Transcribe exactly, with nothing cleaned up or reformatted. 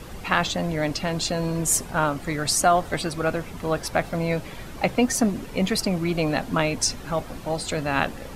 passion, your intentions um, for yourself versus what other people expect from you. I think some interesting reading that might help bolster that